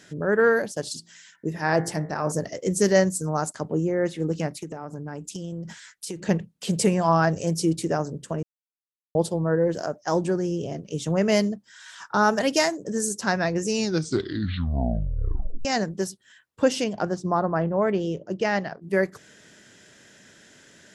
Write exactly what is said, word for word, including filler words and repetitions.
murder, such as we've had ten thousand incidents in the last couple of years. You're looking at two thousand nineteen to con- continue on into two thousand twenty, multiple murders of elderly and Asian women. Um, and again, this is Time Magazine. This is Asian. Again, this pushing of this model minority, again, very